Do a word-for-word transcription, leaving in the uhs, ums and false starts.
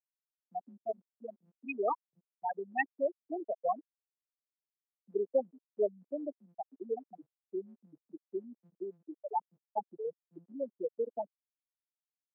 la conformación del frío, además punto com, Bricón, promoción de contaduría, calificaciones, inscripciones, envíos de las espacios, envíos de ofertas